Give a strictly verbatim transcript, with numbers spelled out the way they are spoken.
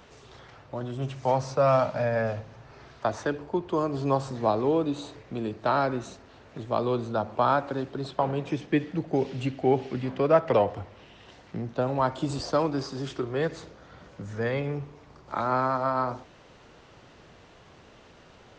onde a gente possa é, estar sempre cultuando os nossos valores militares, os valores da pátria e principalmente o espírito do cor- de corpo de toda a tropa. Então, a aquisição desses instrumentos vem a